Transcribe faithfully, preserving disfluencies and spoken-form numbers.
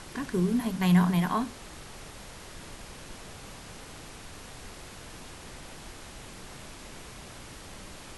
các thứ này này nọ này nọ.